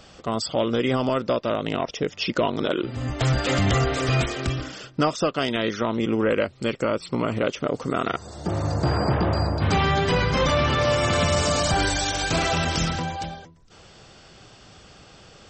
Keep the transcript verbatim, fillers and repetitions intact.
սխալների համար դատարանի առջև չի կանգնել։ Նախ սակայն այս ժամի լուրերը ներկայացնում է Հրաչ Մելքումյանը։